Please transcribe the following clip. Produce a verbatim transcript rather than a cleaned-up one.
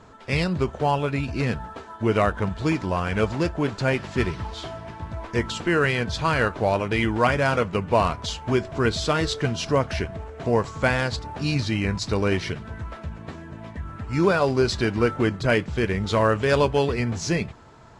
and the quality in with our complete line of liquid-tight fittings. Experience higher quality right out of the box with precise construction for fast, easy installation. U L listed liquid-tight fittings are available in zinc,